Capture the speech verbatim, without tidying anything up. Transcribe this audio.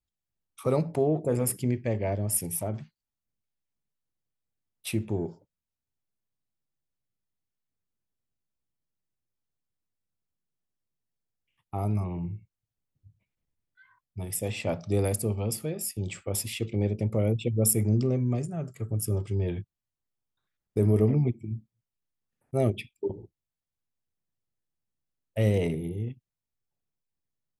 Foram poucas as que me pegaram assim, sabe? Tipo, ah, não. Não, isso é chato. The Last of Us foi assim, tipo, eu assisti a primeira temporada, chegou a segunda, não lembro mais nada do que aconteceu na primeira. Demorou muito. Não, tipo, é.